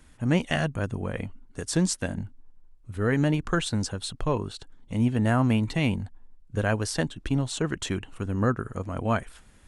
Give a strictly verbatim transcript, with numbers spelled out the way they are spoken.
I may add, by the way, that since then, very many persons have supposed, and even now maintain, that I was sent to penal servitude for the murder of my wife.